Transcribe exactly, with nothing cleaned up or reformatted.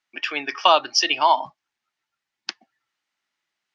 between the club and City Hall.